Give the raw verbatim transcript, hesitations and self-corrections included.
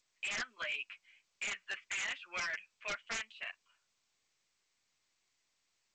and lake is the Spanish word for friendship.